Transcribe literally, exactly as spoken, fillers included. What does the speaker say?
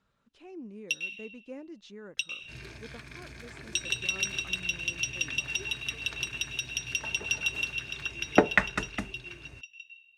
Came near, they began to jeer at her, with the heartlessness of young, unknowing things.